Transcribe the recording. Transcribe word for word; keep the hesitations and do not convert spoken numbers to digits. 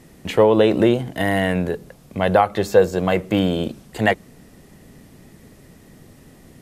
control lately, and my doctor says it might be connected